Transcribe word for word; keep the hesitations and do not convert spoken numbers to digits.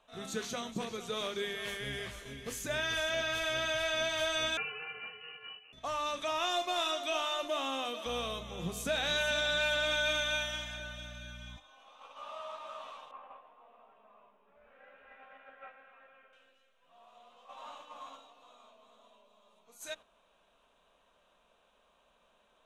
رو چشام پا بذاری حسین آقام آقام آقام حسین حسین